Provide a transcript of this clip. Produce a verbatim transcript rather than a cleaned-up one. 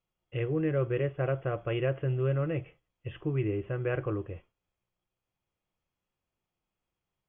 Egunero bere zaratza pairatzen duen honek eskubidea izan beharko luke.